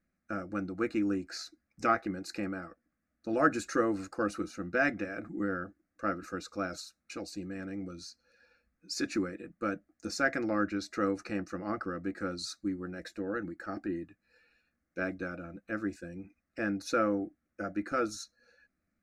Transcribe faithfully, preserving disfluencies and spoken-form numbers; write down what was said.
uh, when the WikiLeaks documents came out. The largest trove, of course, was from Baghdad, where Private First Class Chelsea Manning was situated. But the second largest trove came from Ankara because we were next door and we copied Baghdad on everything. And so uh, because